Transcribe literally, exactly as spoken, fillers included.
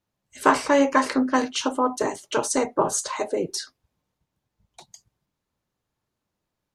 Efallai y gallwn gael trafodaeth dros e-bost hefyd.